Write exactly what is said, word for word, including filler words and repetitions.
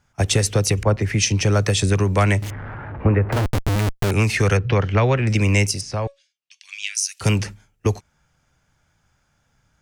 Acea situație poate fi și în celelalte așezări urbane unde înfiorător la orele dimineții sau după amiază când locul